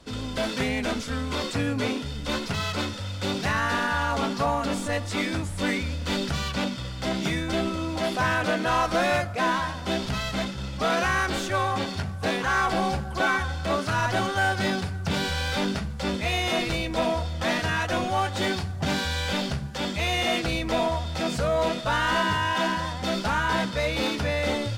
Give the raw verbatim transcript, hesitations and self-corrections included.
Been untrue to me. Now I'm gonna set you free. You found another guy, but I'm sure that I won't cry, 'cause I don't love you anymore, and I don't want you anymore. So bye, bye, baby.